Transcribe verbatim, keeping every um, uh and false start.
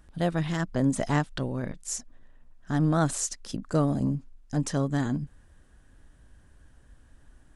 Whatever happens afterwards, I must keep going until then.